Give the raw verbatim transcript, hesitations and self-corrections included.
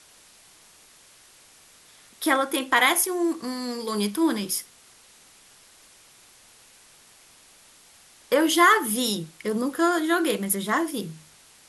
Que ela tem, parece um, um Looney Tunes. Eu já vi. Eu nunca joguei, mas eu já vi.